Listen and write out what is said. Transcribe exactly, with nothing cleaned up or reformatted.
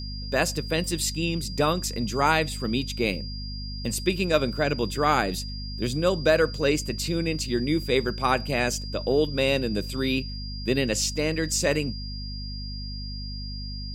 Best defensive schemes, dunks, and drives from each game. And speaking of incredible drives, there's no better place to tune into your new favorite podcast, The Old Man and the Three, than in a standard setting